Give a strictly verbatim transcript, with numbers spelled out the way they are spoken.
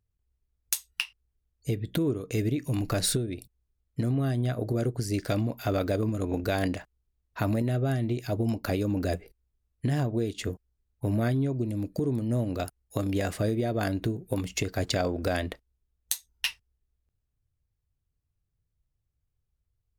Ebituuro ebiri omu kasubi n'omwanya ogu barikuziikamu abagabe omu Buganda hamwe n'abandi ab'omuka y'omugabe. Nahabwekyo omwanya ogu ni mukuru munonga omu byafaayo by'abantu omu kicweka kya Uganda.